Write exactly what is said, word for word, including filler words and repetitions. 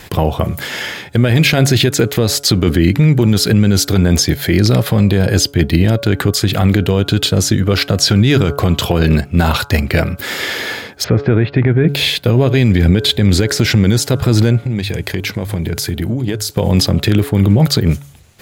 Verbraucher. Immerhin scheint sich jetzt etwas zu bewegen. Bundesinnenministerin Nancy Faeser von der S P D hatte kürzlich angedeutet, dass sie über stationäre Kontrollen nachdenke. Ist das der richtige Weg? Darüber reden wir mit dem sächsischen Ministerpräsidenten Michael Kretschmer von der C D U, jetzt bei uns am Telefon. Guten Morgen zu Ihnen.